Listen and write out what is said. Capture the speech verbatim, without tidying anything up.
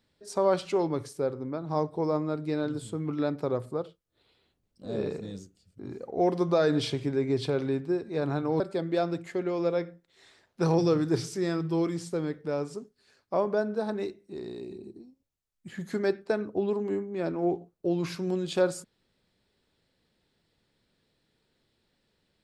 Savaşçı olmak isterdim ben. Halkı olanlar Hı genelde hı. sömürülen taraflar. Evet, Ee, ne yazık ki. e, Orada da aynı şekilde geçerliydi. Yani hani o derken bir anda köle olarak da Hı hı. olabilirsin. Yani doğru istemek lazım. Ama ben de hani e, hükümetten olur muyum? Yani o oluşumun içerisinde